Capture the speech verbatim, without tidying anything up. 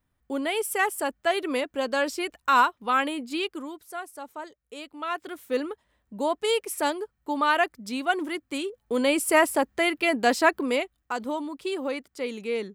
उन्नैस सए सत्तरि मे प्रदर्शित आ वाणिज्यिक रूपसँ सफल एकमात्र फिल्म गोपीक सङ्ग कुमारक जीवन वृत्ति उन्नैस सए सत्तरि के दशकमे अधोमुखी होइत चलि गेल।